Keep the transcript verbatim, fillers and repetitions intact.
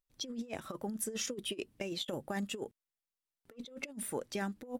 就业和工资数据备受关注。维州政府将拨